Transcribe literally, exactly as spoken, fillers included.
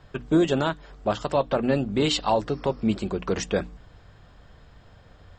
өтпөө жана башка талаптар менен беш алты топ митинг өткөрүштү.